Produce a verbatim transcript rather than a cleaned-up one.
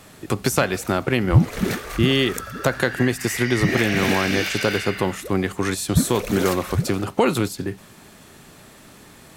подписались на премиум. И так как вместе с релизом премиума они отчитались о том, что у них уже семьсот миллионов активных пользователей,